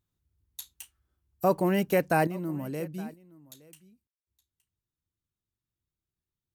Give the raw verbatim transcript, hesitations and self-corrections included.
Ọkùnrin kẹta nínú mọ̀lẹ́bí.